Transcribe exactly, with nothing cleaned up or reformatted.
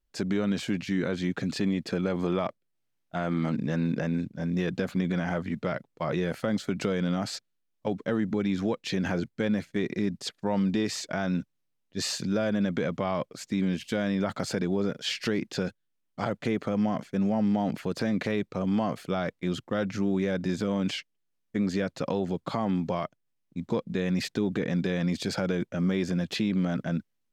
to be honest with you, as you continue to level up. Um, and, and, and, and yeah, definitely going to have you back. But yeah, thanks for joining us. Hope everybody's watching has benefited from this and just learning a bit about Stephen's journey. Like I said, it wasn't straight to five K per month in one month or ten K per month. Like, it was gradual. He had his own things he had to overcome, but he got there and he's still getting there, and he's just had an amazing achievement. And